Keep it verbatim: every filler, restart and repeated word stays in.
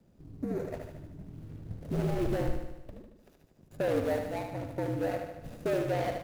so that that can prove that, so that